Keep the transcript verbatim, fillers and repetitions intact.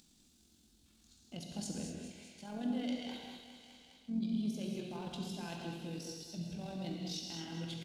as possible. So I wonder, you say you're about to start your first employment, uh, which